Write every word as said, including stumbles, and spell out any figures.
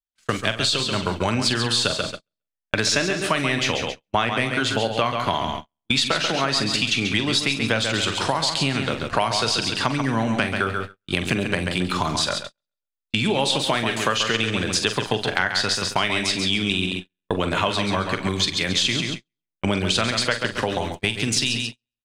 from episode number one oh seven. At Ascendant Financial, my bankers vault dot com, we specialize in teaching real estate investors across Canada the process of becoming your own banker, the infinite banking concept. Do you also find it frustrating when it's difficult to access the financing you need, or when the housing market moves against you, and when there's unexpected prolonged vacancy,